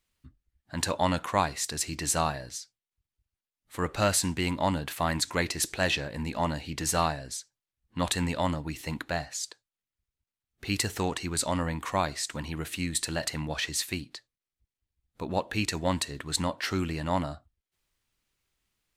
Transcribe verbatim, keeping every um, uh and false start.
and to honour Christ as he desires. For a person being honoured finds greatest pleasure in the honour he desires, not in the honour we think best. Peter thought he was honouring Christ when he refused to let him wash his feet. But what Peter wanted was not truly an honour.